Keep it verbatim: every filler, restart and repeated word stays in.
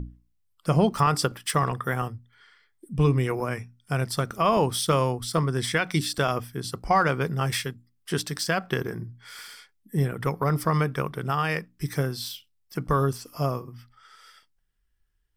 the whole concept of charnel ground blew me away. And it's like, oh, so some of this yucky stuff is a part of it, and I should just accept it and, you know, don't run from it, don't deny it, because the birth of